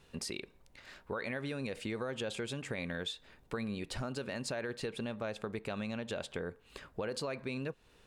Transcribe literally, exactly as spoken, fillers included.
We're interviewing a few of our adjusters and trainers, bringing you tons of insider tips and advice for becoming an adjuster, what it's like being the